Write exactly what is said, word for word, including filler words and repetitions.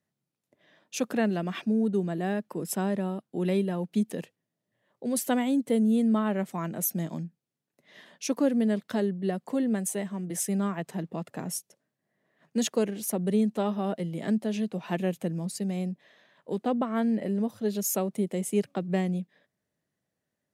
شكراً لمحمود وملاك وسارة وليلى وبيتر ومستمعين تانيين ما عرفوا عن أسمائهم. شكر من القلب لكل من ساهم بصناعة هالبودكاست. نشكر صابرين طه اللي أنتجت وحررت الموسمين، وطبعاً المخرج الصوتي تيسير قباني.